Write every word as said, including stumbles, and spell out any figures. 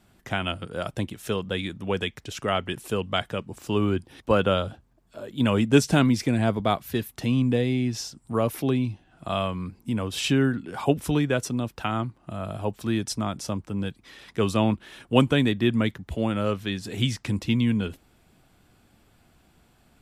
kind of, I think it filled, they, the way they described it, filled back up with fluid. But, uh, uh, you know, this time he's going to have about fifteen days, roughly. Um, you know, sure, hopefully that's enough time. Uh, hopefully it's not something that goes on. One thing they did make a point of is he's continuing to